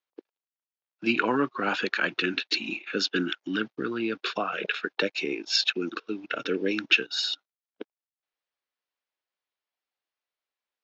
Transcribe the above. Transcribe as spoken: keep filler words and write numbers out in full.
The orographic identity has been liberally applied for decades to include other ranges.